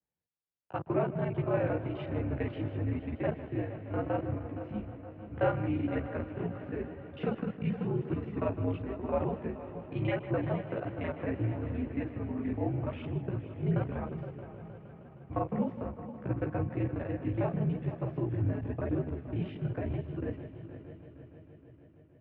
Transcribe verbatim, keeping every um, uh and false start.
Аккуратно огибая различные многочисленные препятствия на данном пути, данный элемент конструкции четко вписывался во всевозможные повороты и не отклонялся от необходимого неизвестному рулевому маршрута ни на градус. Вопроса, когда конкретно это явно не приспособленная для полетов вещь наконец-то достигла.